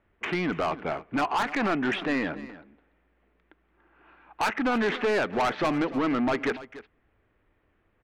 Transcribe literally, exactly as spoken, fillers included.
keen about that. Now, I can understand. I can understand why some women might get